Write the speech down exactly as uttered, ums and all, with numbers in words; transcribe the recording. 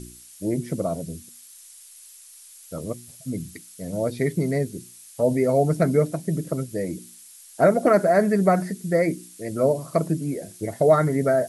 ويمشي بالعربيه. طب أنا متحمج. يعني هو شايفني نازل. هو بي... هو مثلا بيقف تحت البيت خمس دقايق. انا ممكن أت- انزل بعد ست دقايق، يعني لو اخرت دقيقه، يروح هو عامل ايه بقى؟